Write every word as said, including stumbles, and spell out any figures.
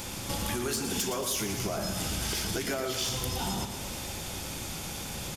who isn't a twelve string player. They go,